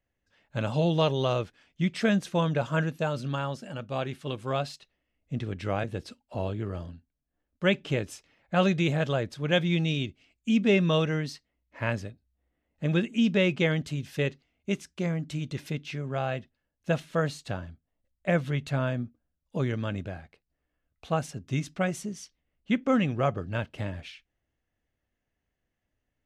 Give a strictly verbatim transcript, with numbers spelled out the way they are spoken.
and a whole lot of love, you transformed one hundred thousand miles and a body full of rust into a drive that's all your own. Brake kits, L E D headlights, whatever you need, eBay Motors has it. And with eBay Guaranteed Fit, it's guaranteed to fit your ride the first time, every time, or your money back. Plus, at these prices, you're burning rubber, not cash.